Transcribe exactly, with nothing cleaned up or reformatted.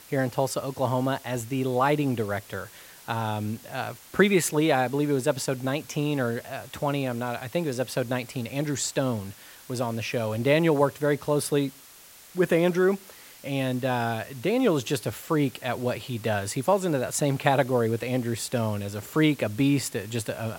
here in Tulsa, Oklahoma, as the lighting director. Um, uh, previously, I believe it was episode nineteen or uh, twenty, I'm not, I think it was episode nineteen, Andrew Stone was on the show, and Daniel worked very closely with Andrew, and uh, Daniel is just a freak at what he does. He falls into that same category with Andrew Stone as a freak, a beast, just a,